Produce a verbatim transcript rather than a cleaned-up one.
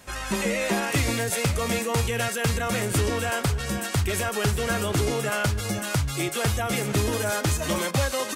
Yeah, dime si conmigo quieres hacer travesura, que se ha vuelto una locura y tú estás bien dura. No me puedo